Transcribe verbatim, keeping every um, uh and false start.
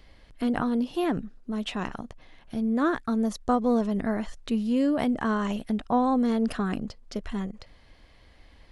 And on him, my child, and not on this bubble of an earth, do you and I and all mankind depend.